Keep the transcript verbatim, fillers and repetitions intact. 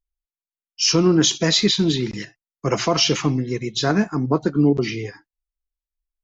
Són una espècie senzilla, però força familiaritzada amb la tecnologia.